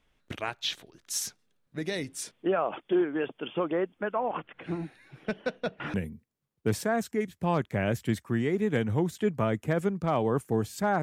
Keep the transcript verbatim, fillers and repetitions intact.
Bratschfulz. Wie geht's? Ja, du, wie es dir so geht mit achtzig. The SaaScapes podcast is created and hosted by Kevin Power for SaaS.